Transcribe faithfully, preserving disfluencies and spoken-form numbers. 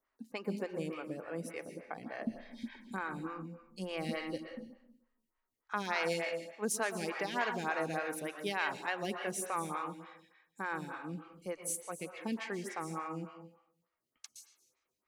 think of the name of it. Let me see if I can find it. Um, and I was telling my dad about it. I was like, yeah, I like this song. Um, it's like a country song.